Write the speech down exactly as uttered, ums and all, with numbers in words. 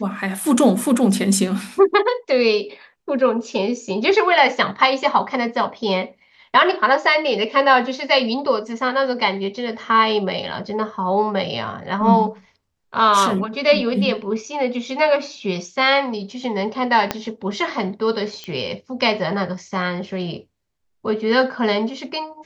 哇，还负重负重前行。对，负重前行，就是为了想拍一些好看的照片。然后你爬到山顶，你看到就是在云朵之上那种感觉，真的太美了，真的好美啊！然后嗯，啊、是，我觉得有一点嗯不幸的就是那个雪山，你就是能看到，就是不是很多的雪覆盖着那个山，所以我觉得可能就是跟